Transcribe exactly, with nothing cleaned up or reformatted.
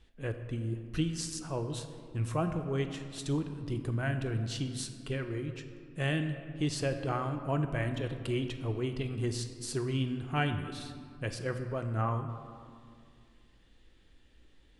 at the priest's house, in front of which stood the commander-in-chief's carriage, and he sat down on a bench at the gate awaiting his serene highness, as everyone now